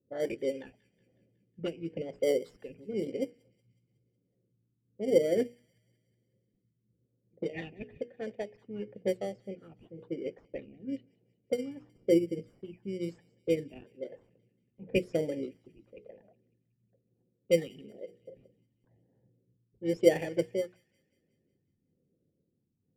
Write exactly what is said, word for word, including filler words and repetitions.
already did enough. But you can also simply read it, or to add extra context to it, but there's also an option to expand the list so you can see who's in that list in case someone needs to be taken out in the email. You see I have the form?